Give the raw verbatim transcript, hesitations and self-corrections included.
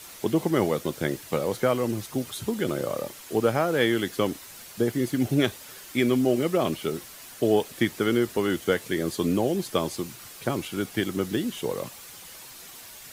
Och då kommer jag ihåg att man tänkte på det. Vad ska alla de här skogshuggarna göra? Och det här är ju liksom, det finns ju många, inom många branscher. Och tittar vi nu på utvecklingen så någonstans så kanske det till och med blir så då.